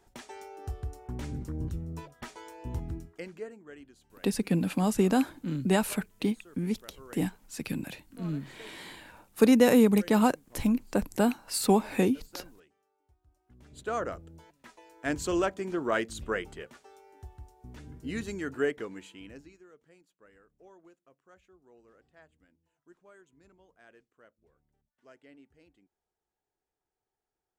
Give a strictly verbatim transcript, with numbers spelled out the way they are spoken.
førti sekunder for meg å si det. Mm. Det er førti viktige sekunder. Mm. For i det øyeblikket jeg har tenkt dette så høyt, Startup and selecting the right spray tip. Using your Graco machine as either a paint sprayer or with a pressure roller attachment requires minimal added prep work, like any painting.